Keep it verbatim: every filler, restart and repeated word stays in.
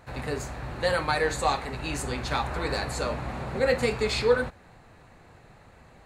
because then a miter saw can easily chop through that. So we're going to take this shorter